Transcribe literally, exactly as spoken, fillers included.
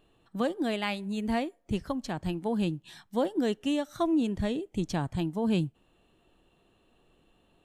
Với người này nhìn thấy thì không trở thành vô hình, với người kia không nhìn thấy thì trở thành vô hình.